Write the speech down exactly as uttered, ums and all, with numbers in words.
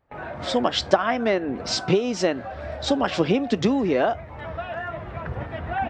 So much time and space and so much for him to do here.